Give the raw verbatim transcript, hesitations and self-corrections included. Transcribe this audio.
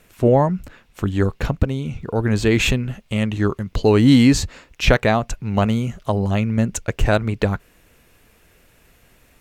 form for your company, your organization, and your employees, check out money alignment academy dot com.